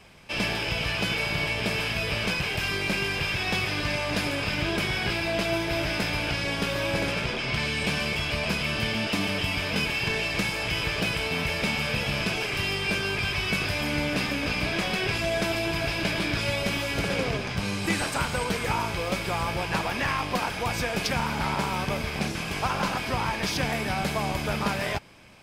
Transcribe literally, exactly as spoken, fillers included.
What's it come? A lot of pride and shame of both the money.